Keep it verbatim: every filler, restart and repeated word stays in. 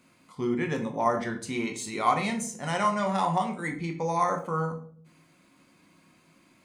included in the larger T H C audience, and I don't know how hungry people are for